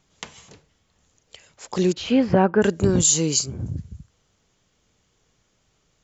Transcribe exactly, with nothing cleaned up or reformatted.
включи загородную жизнь